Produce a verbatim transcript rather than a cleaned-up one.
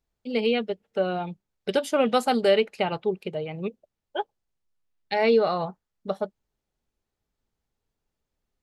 اللي هي بت بتبشر البصل دايركتلي على طول كده يعني. ايوه اه. بحط.